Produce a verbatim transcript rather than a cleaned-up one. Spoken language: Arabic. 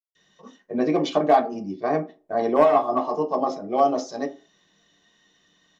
النتيجه مش خارجه عن ايدي، فاهم؟ يعني اللي هو انا حاططها مثلا، اللي هو انا السنه